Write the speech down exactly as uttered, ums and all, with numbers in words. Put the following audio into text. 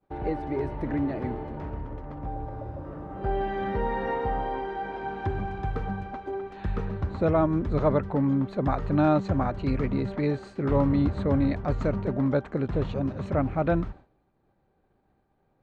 ኤስ ቢ ኤስ ትግርኛ እዩ ሰላም ዝኸበርኩም ሰማዕትና ሰማዕቲ ሬድዮ ኤስ ቢ ኤስ ሎሚ ሶኒ عشرة ጉንበት ሁለት ሺህ عشرين